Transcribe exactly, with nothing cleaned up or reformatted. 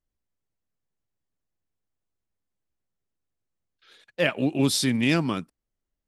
É, o, o cinema